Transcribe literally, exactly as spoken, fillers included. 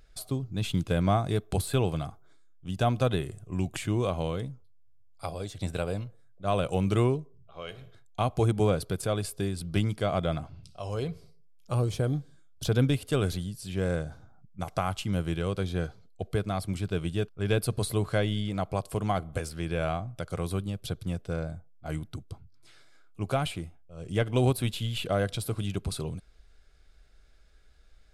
Dnešní téma je posilovna. Vítám tady Lukšu, ahoj. Ahoj, všichni zdravím. Dále Ondru. Ahoj. A pohybové specialisty Zbyňka a Dana. Ahoj. Ahoj všem. Předem bych chtěl říct, že natáčíme video, takže opět nás můžete vidět. Lidé, co poslouchají na platformách bez videa, tak rozhodně přepněte na YouTube. Lukáši, jak dlouho cvičíš a jak často chodíš do posilovny?